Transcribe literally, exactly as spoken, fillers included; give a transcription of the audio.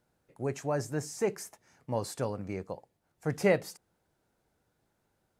which was the sixth most stolen vehicle. For tips,